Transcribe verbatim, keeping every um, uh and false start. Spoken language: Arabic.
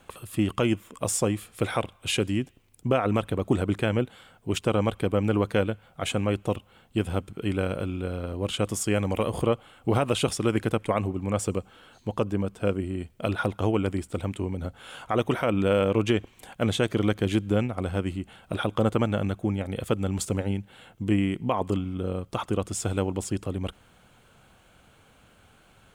في قيض الصيف في الحر الشديد باع المركبة كلها بالكامل واشترى مركبة من الوكالة عشان ما يضطر يذهب إلى ورشات الصيانة مرة أخرى. وهذا الشخص الذي كتبت عنه بالمناسبة مقدمة هذه الحلقة هو الذي استلهمته منها. على كل حال روجيه، أنا شاكر لك جدا على هذه الحلقة. نتمنى أن نكون يعني أفدنا المستمعين ببعض التحضيرات السهلة والبسيطة لمركبة